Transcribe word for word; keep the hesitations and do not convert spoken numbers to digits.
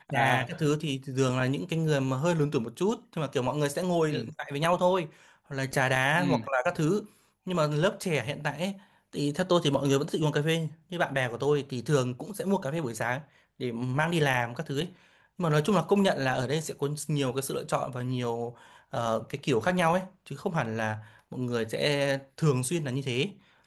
nhà À, các thứ thì thường là những cái người mà hơi lớn tuổi một chút, nhưng mà kiểu mọi người sẽ ngồi ừ, lại với nhau thôi, hoặc là trà đá hoặc ừ, là các thứ. Nhưng mà lớp trẻ hiện tại ấy, thì theo tôi thì mọi người vẫn thích uống cà phê. Như bạn bè của tôi thì thường cũng sẽ mua cà phê buổi sáng để mang đi làm các thứ ấy. Nhưng mà nói chung là công nhận là ở đây sẽ có nhiều cái sự lựa chọn và nhiều ờ, cái kiểu khác nhau ấy, chứ không hẳn là mọi người sẽ thường xuyên là như thế.